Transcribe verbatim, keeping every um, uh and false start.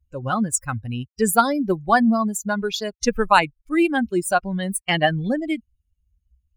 The Wellness Company designed the One Wellness membership to provide free monthly supplements and unlimited